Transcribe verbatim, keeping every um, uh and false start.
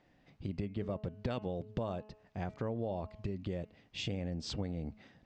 He did give up a double, but after a walk, did get Shannon swinging.